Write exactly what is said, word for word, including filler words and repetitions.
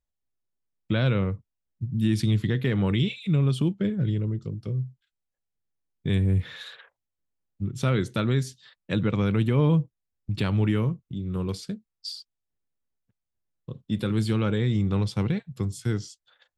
Claro. Y significa que morí y no lo supe, alguien no me contó. Eh, ¿Sabes? Tal vez el verdadero yo ya murió y no lo sé. Y tal vez yo lo haré y no lo sabré. Entonces,